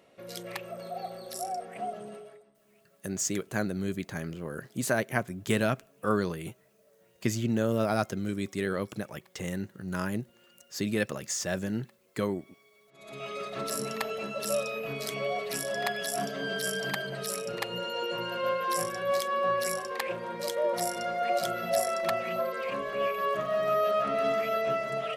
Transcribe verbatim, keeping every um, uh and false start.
and see what time the movie times were. You used to like, have to get up early because you know that I thought the movie theater opened at like ten or nine. So you get up at like seven, go.